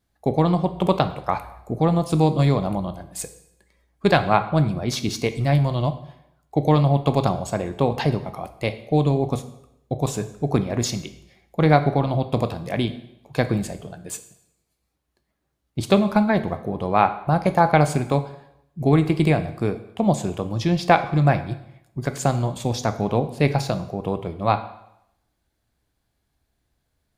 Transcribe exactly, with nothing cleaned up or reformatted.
心のホットボタンとか心のツボのようなものなんです。普段は本人は意識していないものの、心のホットボタンを押されると態度が変わって行動を起こす、起こす奥にある心理。これが心のホットボタンであり、顧客インサイトなんです。人の考えとか行動はマーケターからすると合理的ではなく、ともすると矛盾した振る舞いに、お客さんのそうした行動、生活者の行動というのは